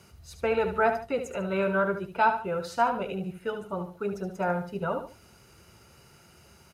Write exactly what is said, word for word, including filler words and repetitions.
Spelen Brad Pitt en Leonardo DiCaprio samen in die film van Quentin Tarantino?